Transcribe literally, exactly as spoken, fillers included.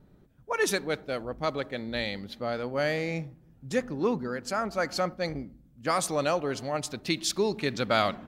What is it with the Republican names, by the way? Dick Lugar, it sounds like something Jocelyn Elders wants to teach school kids about.